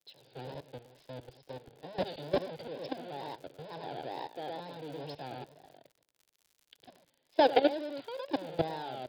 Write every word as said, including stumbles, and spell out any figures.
So, I was talking about